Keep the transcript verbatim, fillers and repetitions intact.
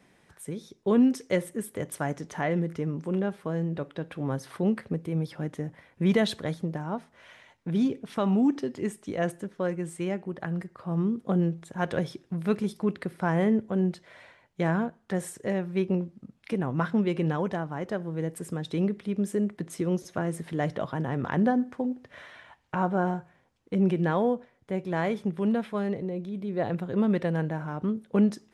Und es ist der zweite Teil mit dem wundervollen Doktor Thomas Funk, mit dem ich heute wieder sprechen darf. Wie vermutet ist die erste Folge sehr gut angekommen und hat euch wirklich gut gefallen. Und ja, deswegen genau, machen wir genau da weiter, wo wir letztes Mal stehen geblieben sind, beziehungsweise vielleicht auch an einem anderen Punkt. Aber in genau der gleichen wundervollen Energie, die wir einfach immer miteinander haben. Und